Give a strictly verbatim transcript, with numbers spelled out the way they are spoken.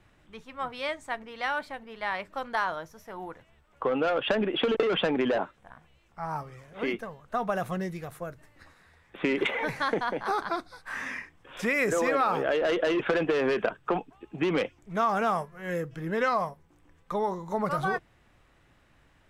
Dijimos bien, Shangri-La o Shangri-La, es condado, eso seguro. Condado, Shangri, yo le digo Shangri-La. Ah, bien, hoy sí. estamos, estamos para la fonética fuerte. Sí. Sí, Seba. Bueno, hay, hay, hay diferentes betas. ¿Cómo? Dime. No, no, eh, primero, ¿cómo, cómo estás?